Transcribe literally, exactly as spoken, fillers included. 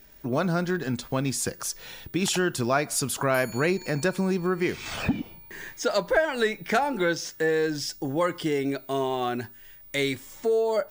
one hundred twenty-six. Be sure to like, subscribe, rate, and definitely leave a review. So apparently Congress is working on a four